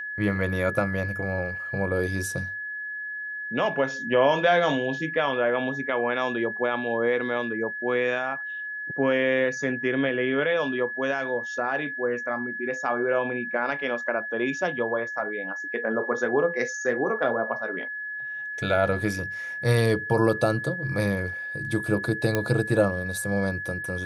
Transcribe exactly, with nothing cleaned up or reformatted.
bienvenido también, como, como lo dijiste. No, pues yo donde haga música, donde haga música buena, donde yo pueda moverme, donde yo pueda pues sentirme libre, donde yo pueda gozar y pues transmitir esa vibra dominicana que nos caracteriza, yo voy a estar bien. Así que tenlo por seguro que es seguro que la voy a pasar bien. Claro que sí. Eh, por lo tanto, eh, yo creo que tengo que retirarme en este momento, entonces.